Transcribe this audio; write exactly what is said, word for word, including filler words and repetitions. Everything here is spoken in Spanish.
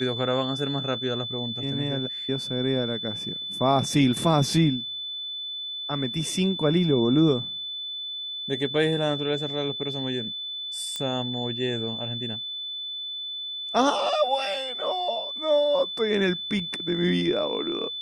Ahora van a ser más rápidas las preguntas. ¿Quién es la diosa griega de la acacia? Fácil, fácil. Ah, metí cinco al hilo, boludo. ¿De qué país es la naturaleza rara de los perros samoyedos? Samoyedo, Argentina. ¡Ah, bueno! No, estoy en el pic de mi vida, boludo.